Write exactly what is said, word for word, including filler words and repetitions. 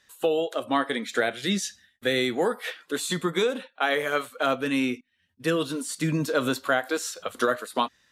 full of marketing strategies. They work. They're super good. I have uh, been a diligent student of this practice of direct response.